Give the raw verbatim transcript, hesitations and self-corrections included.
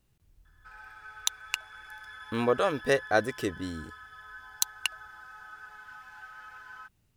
Mbɔdɔmpɛ adze kabii.